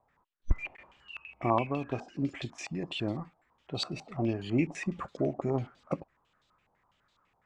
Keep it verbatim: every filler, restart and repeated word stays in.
Aber das impliziert ja, das ist eine reziproke